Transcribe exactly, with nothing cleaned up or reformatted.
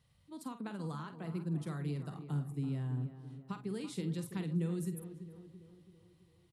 We'll talk about it a lot, but I think the majority of the of the uh, population just kind of knows it's